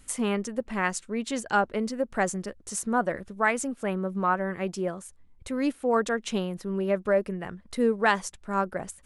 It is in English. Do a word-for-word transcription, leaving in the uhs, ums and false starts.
Its hand to the past reaches up into the present to smother the rising flame of modern ideals, to reforge our chains when we have broken them, to arrest progress.